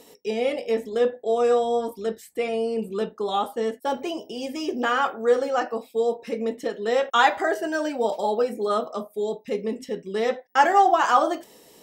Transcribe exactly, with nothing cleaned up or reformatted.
in is lip oils, lip stains, lip glosses. Something easy, not really like a full pigmented lip. I personally will always love a full pigmented lip. I don't know why I was